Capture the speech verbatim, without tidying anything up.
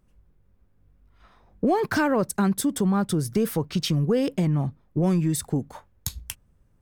One carrot and two tomatoes dey for kitchen wey Eno wan use cook.